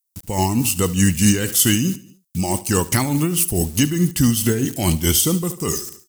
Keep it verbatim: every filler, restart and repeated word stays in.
Farms W G X C, mark your calendars for Giving Tuesday on December third.